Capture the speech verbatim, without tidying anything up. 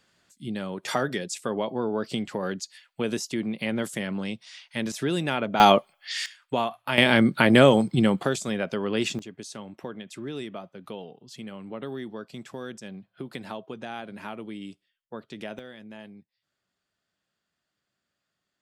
you know, targets for what we're working towards with a student and their family. And it's really not about, well, I, I'm, I know, you know, personally that the relationship is so important. It's really about the goals, you know, and what are we working towards and who can help with that and how do we work together? And then